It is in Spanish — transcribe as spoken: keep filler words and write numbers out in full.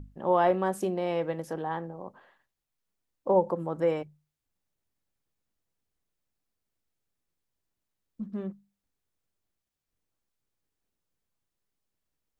¿O hay más cine venezolano o como de... Ujú.